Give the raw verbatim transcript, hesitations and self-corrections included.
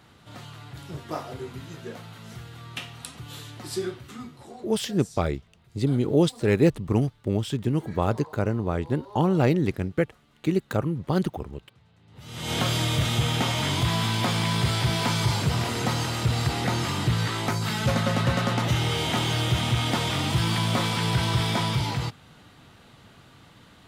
اوسُے نہٕ پَے زِ مےٚ اوس ترٛےٚ ریتھ برٛونٛہہ پونٛسہٕ دِنُک وعدٕ کرن واجنٮ۪ن آن لاین لنکن پٮ۪ٹھ کلک کرُن بنٛد کوٚرمُت۔